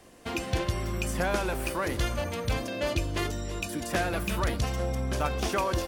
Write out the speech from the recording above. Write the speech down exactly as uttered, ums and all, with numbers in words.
Tell a friend to tell a friend that George